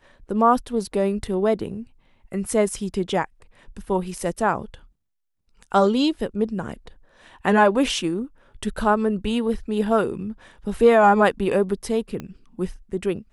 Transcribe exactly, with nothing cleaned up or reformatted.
The master was going to a wedding, and says he to Jack, before he set out, "I'll leave at midnight, and I wish you to come and be with me home, for fear I might be overtaken with the drink."